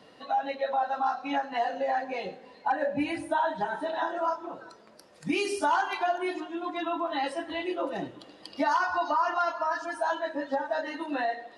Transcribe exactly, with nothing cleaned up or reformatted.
लाने के बाद हम आपके यहाँ नहर ले आएंगे। अरे बीस साल झांसे में आ रहे हो आप लोग, बीस साल निकाल दिए झुंझुनू के लोगों ने। ऐसे ट्रेनिंग लोग हैं कि आपको बार बार पांचवें साल में फिर झांसा दे दूं मैं।